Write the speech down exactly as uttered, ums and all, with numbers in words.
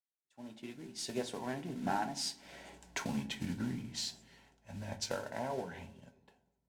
twenty-two degrees. So guess what we're going to do? Minus twenty-two degrees. And that's our hour hand.